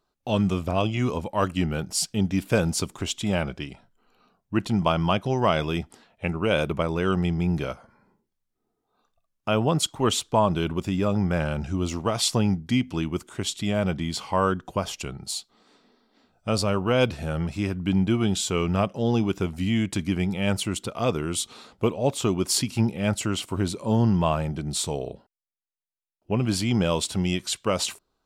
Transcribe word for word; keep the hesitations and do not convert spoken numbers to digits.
On the Value of Arguments in Defense of Christianity, written by Michael Riley and read by Laramie Minga. I once corresponded with a young man who was wrestling deeply with Christianity's hard questions. As I read him, he had been doing so not only with a view to giving answers to others, but also with seeking answers for his own mind and soul. One of his emails to me expressed